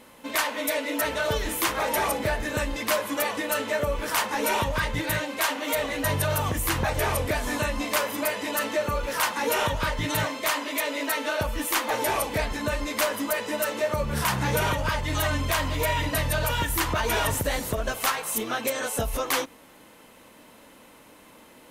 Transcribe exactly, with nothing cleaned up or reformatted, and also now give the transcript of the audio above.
I stand for the fight, see my girls suffering.